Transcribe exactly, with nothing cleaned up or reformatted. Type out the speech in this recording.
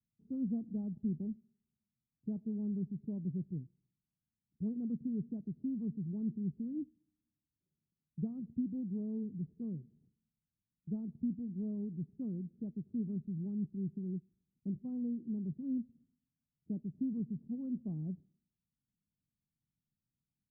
stirs up God's people. Chapter one, verses twelve to fifteen. Point number two is chapter two, verses one through three. God's people grow discouraged. God's people grow discouraged. Chapter two, verses one through three. And finally, number three, chapter two, verses four and five.